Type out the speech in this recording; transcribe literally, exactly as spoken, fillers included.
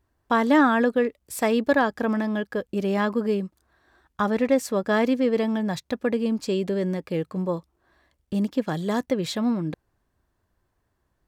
പല ആളുകൾ സൈബർ ആക്രമണങ്ങൾക്ക് ഇരയാകുകയും അവരുടെ സ്വകാര്യ വിവരങ്ങൾ നഷ്ടപ്പെടുകയും ചെയ്തുവെന്ന് കേൾക്കുമ്പോ എനിക്ക് വല്ലാത്ത വിഷമമുണ്ട്.